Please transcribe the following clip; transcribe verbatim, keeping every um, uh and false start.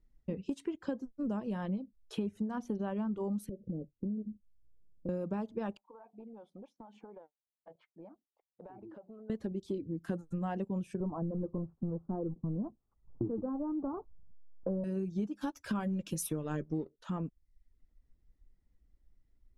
Hiçbir kadın da yani keyfinden sezaryen doğumu seçmez. Eee, belki bir erkek olarak bilmiyorsundur. Sana şöyle açıklayayım. Hı Ben bir hı. kadınım ve tabii ki kadınlarla konuşurum, annemle konuştum vesaire bu konuyu. Hı hı. Sezaryanda eee yedi kat karnını kesiyorlar bu tam